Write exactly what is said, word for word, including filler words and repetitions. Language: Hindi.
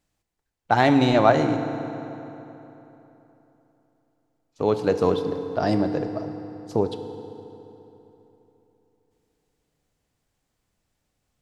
टाइम नहीं है भाई, सोच ले सोच ले, टाइम है तेरे पास, सोच।